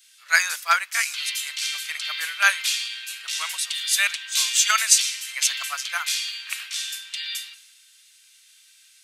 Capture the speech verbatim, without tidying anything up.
radio de fábrica y los clientes no quieren cambiar el radio. Le podemos ofrecer soluciones en esa capacidad.